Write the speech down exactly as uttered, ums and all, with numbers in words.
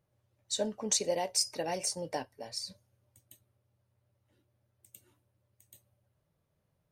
Són considerats treballs notables.